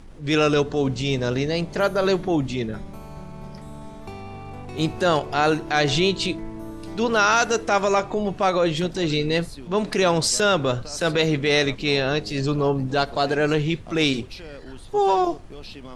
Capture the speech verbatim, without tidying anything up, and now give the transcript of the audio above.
Vila Leopoldina, ali na entrada da Leopoldina. Então, a, a gente do nada tava lá como pagode junto a gente, né? Vamos criar um samba, samba R B L, que antes o nome da quadra era Replay. Pô,